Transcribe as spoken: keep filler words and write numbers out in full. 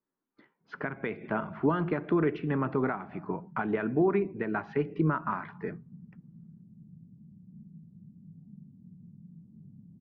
Scarpetta fu anche attore cinematografico agli albori della settima arte.